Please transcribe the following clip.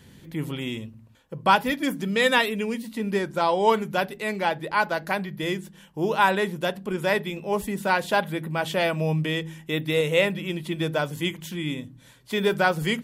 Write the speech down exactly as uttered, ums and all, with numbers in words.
But it is the manner in which Chindedza warned that angered the other candidates who alleged that presiding officer Shadrack Mashaya Mombe had a hand in Chindedza's victory. Chindedza's victory